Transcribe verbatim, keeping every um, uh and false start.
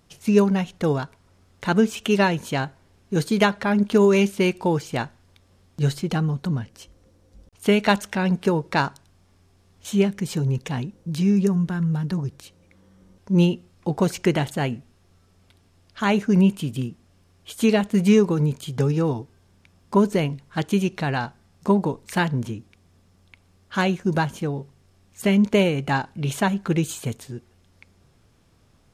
必要な人は株式会社吉田環境衛生公社吉田元町生活環境課市役所にかいじゅうよんばん窓口にお越しください。配布日時しちがつじゅうごにち土曜午前はちじからごごさんじ。配布場所千手枝リサイクル施設